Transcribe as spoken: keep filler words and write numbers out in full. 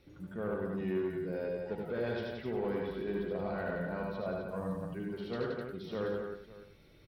concur with you that the best choice is to hire an outside firm to do the search. The search